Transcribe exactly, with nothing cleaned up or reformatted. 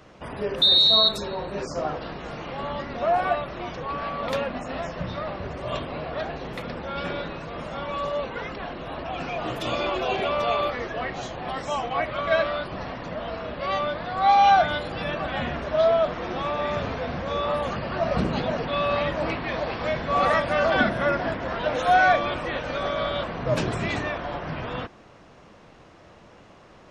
They started on this side.